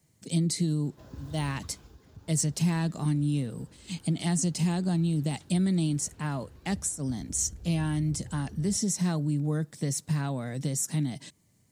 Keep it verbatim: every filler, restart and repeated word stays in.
into that as a tag on you. And as a tag on you, that emanates out excellence. And uh, this is how we work this power, this kind of